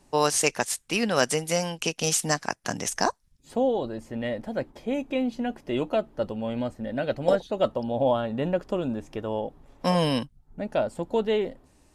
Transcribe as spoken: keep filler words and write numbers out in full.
生活っていうのは全然経験してなかったんですか？そうですね。ただ経験しなくてよかったと思いますね。なんか友お、達とかとも連絡取るんですけど、うん、なんかそこで